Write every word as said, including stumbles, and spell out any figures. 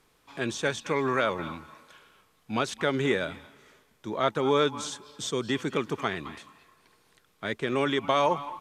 ancestral realm must come here to utter words so difficult to find. I can only bow